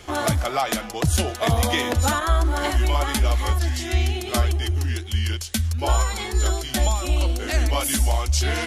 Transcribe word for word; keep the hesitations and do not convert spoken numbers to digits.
like a lion, but so many gates. Everybody have a dream, like the great late Martin Luther King. Everybody want change.